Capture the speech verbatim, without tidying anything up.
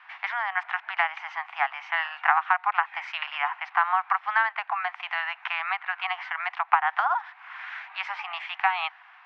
Es uno de nuestros pilares esenciales, el trabajar por la accesibilidad. Estamos profundamente convencidos de que el metro tiene que ser metro para todos y eso significa